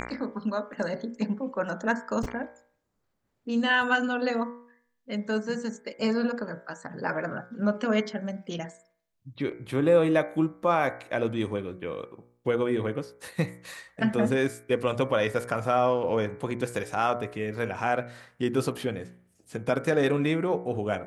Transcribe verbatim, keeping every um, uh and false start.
que me pongo a perder el tiempo con otras cosas y nada más no leo. Entonces, este, eso es lo que me pasa, la verdad. No te voy a echar mentiras. Yo, yo le doy la culpa a, a los videojuegos. Yo juego videojuegos. Ajá. Entonces, de pronto por ahí estás cansado o un poquito estresado, te quieres relajar y hay dos opciones: sentarte a leer un libro o jugar.